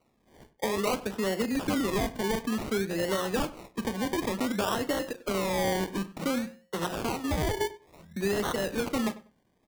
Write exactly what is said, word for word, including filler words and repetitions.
עולות להוריד מיסוי ולא יכולות מיסוי ולרגע, התרבות ממשלתית בהייטק הוא תחום רחב מאוד ויש לו